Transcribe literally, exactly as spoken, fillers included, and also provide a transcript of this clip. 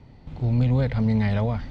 กูไม่รู้จะทำยังไงแล้วอะ